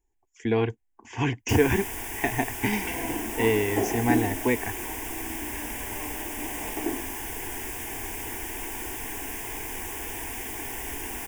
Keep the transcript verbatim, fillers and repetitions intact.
flor, folclore, eh, se llama la cueca.